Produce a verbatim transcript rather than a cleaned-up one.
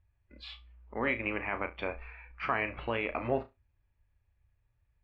Or you can even have it uh, try and play a multi